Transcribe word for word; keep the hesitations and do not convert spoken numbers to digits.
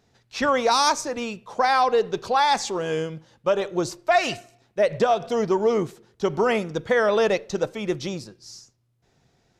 Curiosity crowded the classroom, but it was faith that dug through the roof to bring the paralytic to the feet of Jesus.